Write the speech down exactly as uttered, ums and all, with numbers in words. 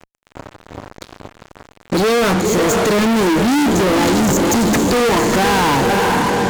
Реакция страны видела из ТикТока.